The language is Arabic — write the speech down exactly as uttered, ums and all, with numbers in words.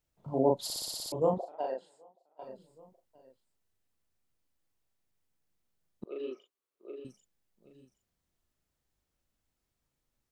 هو بصراحة مش عارف. قولي لي قولي لي قولي لي.